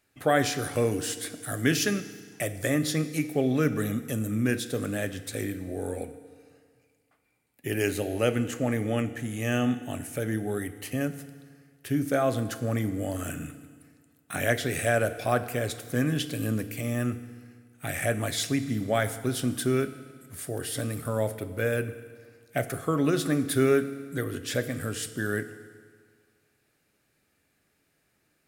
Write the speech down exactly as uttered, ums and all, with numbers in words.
Price, your host. Our mission, advancing equilibrium in the midst of an agitated world. It is eleven twenty-one p.m. on February tenth, two thousand twenty-one. I actually had a podcast finished and in the can. I had my sleepy wife listen to it before sending her off to bed. After her listening to it, there was a check in her spirit.